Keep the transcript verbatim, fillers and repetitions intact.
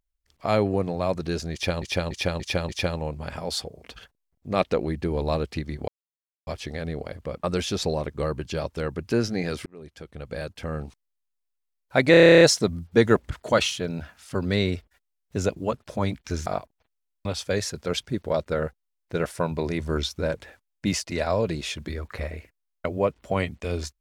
I wouldn't allow the Disney Channel, channel, channel, channel, channel in my household. Not that we do a lot of T V watching anyway, but uh, there's just a lot of garbage out there. But Disney has really taken a bad turn. I guess the bigger question for me is at what point does, uh, let's face it, there's people out there that are firm believers that bestiality should be okay. At what point does